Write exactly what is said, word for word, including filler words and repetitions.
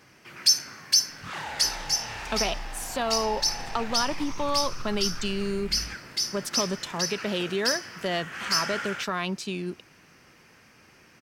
Okay, so a lot of people, when they do what's called the target behavior, the habit they're trying to